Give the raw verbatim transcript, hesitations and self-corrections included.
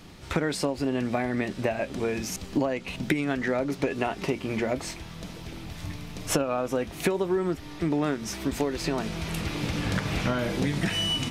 put ourselves in an environment that was like being on drugs but not taking drugs. So I was like, fill the room with balloons from floor to ceiling. Alright, we've got